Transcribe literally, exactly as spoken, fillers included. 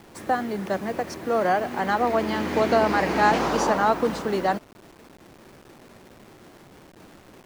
No obstant, l'Internet Explorer anava guanyant quota de mercat i s'anava consolidant.